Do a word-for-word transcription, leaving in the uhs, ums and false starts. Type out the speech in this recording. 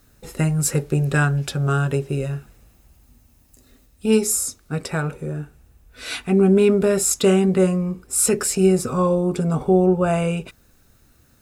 Things have been done to Marivia. Yes, I tell her, and remember standing six years old in the hallway